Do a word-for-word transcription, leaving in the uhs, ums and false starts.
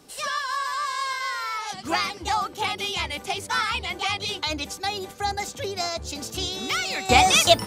Grand old candy, and it tastes fine and dandy. And it's made from a street urchin's teeth. Now you're getting it. If